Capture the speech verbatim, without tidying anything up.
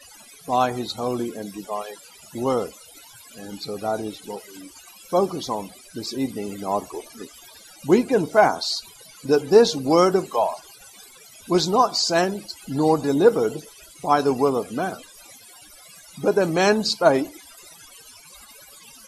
by His holy and divine Word. And so that is what we focus on this evening in Article three. We confess that this Word of God was not sent nor delivered by the will of man, but that men spake